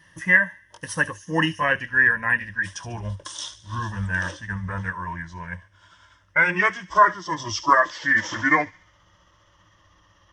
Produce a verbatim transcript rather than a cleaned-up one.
here, it's like a forty-five degree or ninety degree total groove in there, so you can bend it real easily. And you have to practice on some scratch teeth. So if you don't